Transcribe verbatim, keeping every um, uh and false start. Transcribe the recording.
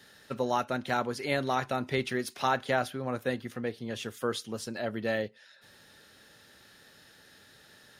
of the Locked On Cowboys and Locked On Patriots podcast. We want to thank you for making us your first listen every day.